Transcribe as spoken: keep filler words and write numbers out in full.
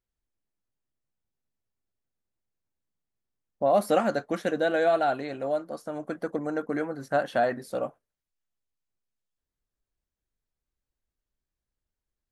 ما اه الصراحة ده الكشري ده لا يعلى عليه، اللي هو انت اصلا ممكن تاكل منه كل يوم ما تزهقش عادي الصراحة.